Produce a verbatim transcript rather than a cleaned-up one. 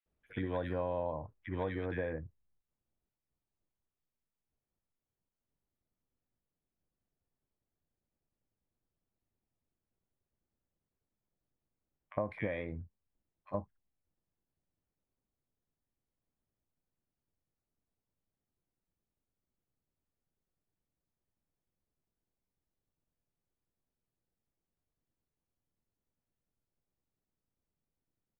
Li voglio, li voglio vedere. Ok, o-